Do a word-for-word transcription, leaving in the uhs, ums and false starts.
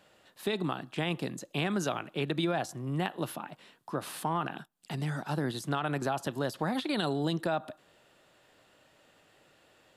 Figma, Jenkins, Amazon, A W S, Netlify, Grafana, and there are others. It's not an exhaustive list. We're actually going to link up